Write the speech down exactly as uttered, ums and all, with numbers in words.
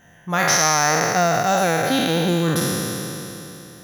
my tribe, uh, other people who were